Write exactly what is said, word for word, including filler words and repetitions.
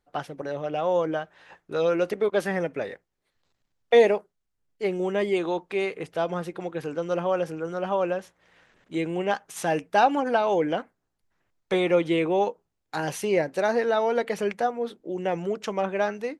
pasan por debajo de la ola, lo, lo típico que haces en la playa. Pero en una llegó que estábamos así como que saltando las olas, saltando las olas, y en una saltamos la ola, pero llegó así atrás de la ola que saltamos, una mucho más grande